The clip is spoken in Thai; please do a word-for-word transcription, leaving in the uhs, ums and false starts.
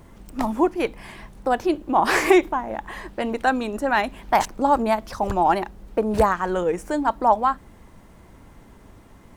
หมอพูดผิดตัวที่หมอให้ไปอ่ะเป็นวิตามินใช่ไหมแต่รอบนี้ของหมอเนี่ยเป็นยาเลยซึ่งรับรองว่า